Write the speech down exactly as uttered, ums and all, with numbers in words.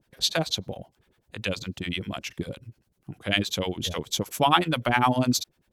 accessible, it doesn't do you much good. Okay, so yeah. so so find the balance.